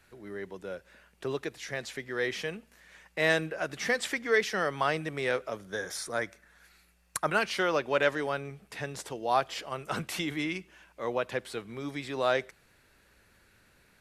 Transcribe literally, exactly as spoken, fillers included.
We were able to, to look at the Transfiguration. And uh, the Transfiguration reminded me of, of this. Like, I'm not sure like what everyone tends to watch on, on T V or what types of movies you like.